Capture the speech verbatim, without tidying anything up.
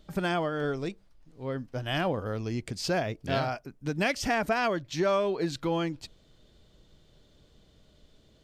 half an hour early, or an hour early, you could say. Yeah. Uh, the next half hour, Joe is going to